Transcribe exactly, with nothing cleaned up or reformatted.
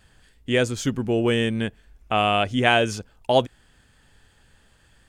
He has a Super Bowl win. Uh, he has all the